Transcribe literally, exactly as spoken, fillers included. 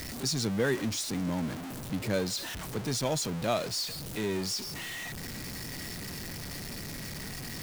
This is a very interesting moment, because what this also does is